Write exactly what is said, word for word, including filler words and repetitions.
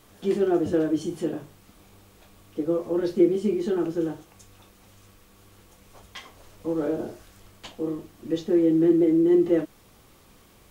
gizona bezala bizitzera. Horreztie bizi gizona bezala. Hor beste horien menpean.